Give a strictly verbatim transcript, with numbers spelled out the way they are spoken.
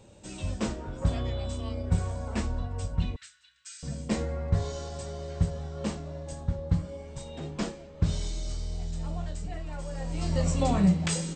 This morning.